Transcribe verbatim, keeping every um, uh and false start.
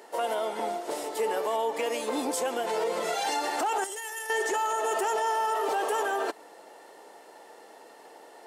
منم که نواگر این چمنم همه جان و تنم